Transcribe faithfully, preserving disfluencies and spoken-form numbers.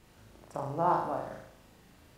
It's a lot lighter.